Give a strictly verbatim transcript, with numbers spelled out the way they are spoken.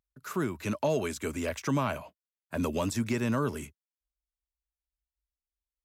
Crew can always go the extra mile, and the ones who get in early